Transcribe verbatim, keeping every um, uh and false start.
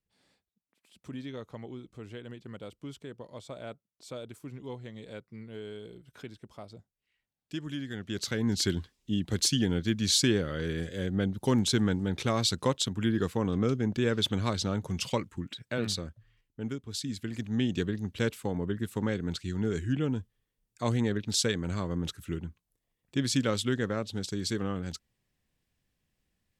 politikere kommer ud på sociale medier med deres budskaber, og så er, så er det fuldstændig uafhængigt af den øh, kritiske presse. Det politikerne bliver trænet til i partierne, det de ser, øh, man, grunden til, at man, man klarer sig godt som politiker og får noget medvind, det er, hvis man har sin egen kontrolpult. Mm. Altså, man ved præcis, hvilket medie, hvilken platform og hvilket format, man skal hive ned af hylderne, afhængig af, hvilken sag man har, hvad man skal flytte. Det vil sige, at Lars Løkke er verdensmester i at se, hvordan han skal